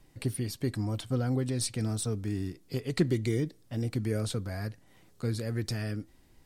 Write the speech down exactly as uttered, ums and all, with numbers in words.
If you speak multiple languages, it can also be, it, it could be good and it could be also bad, because every time